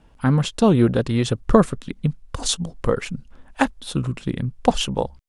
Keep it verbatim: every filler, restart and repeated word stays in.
I must tell you that he is a perfectly impossible person. Absolutely impossible.